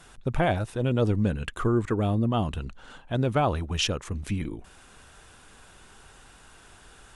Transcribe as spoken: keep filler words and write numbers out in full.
The path in another minute curved around the mountain, and the valley was shut from view.